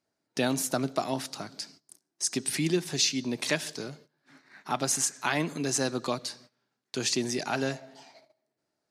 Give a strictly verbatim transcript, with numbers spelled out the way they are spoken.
der uns damit beauftragt. Es gibt viele verschiedene Kräfte, aber es ist ein und derselbe Gott, durch den sie alle